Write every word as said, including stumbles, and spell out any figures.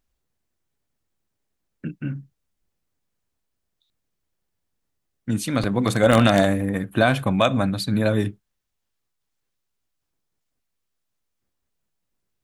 Encima hace poco sacaron una de Flash con Batman, no sé ni la vi.